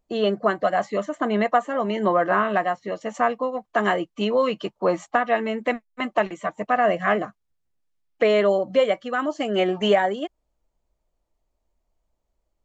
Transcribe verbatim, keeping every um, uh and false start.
Y en cuanto a gaseosas, también me pasa lo mismo, ¿verdad? La gaseosa es algo tan adictivo y que cuesta realmente mentalizarse para dejarla. Pero, bien, aquí vamos en el día a día.